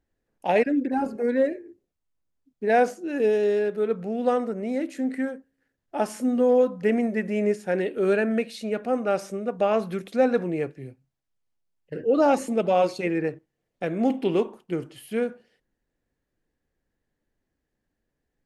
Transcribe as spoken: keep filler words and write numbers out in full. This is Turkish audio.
Iron biraz böyle biraz e, böyle buğulandı. Niye? Çünkü aslında o demin dediğiniz hani öğrenmek için yapan da aslında bazı dürtülerle bunu yapıyor. Yani o da aslında bazı şeyleri yani mutluluk dürtüsü